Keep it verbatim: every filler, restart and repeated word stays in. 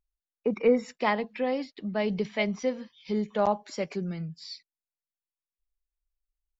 It is characterized by defensive hilltop settlements.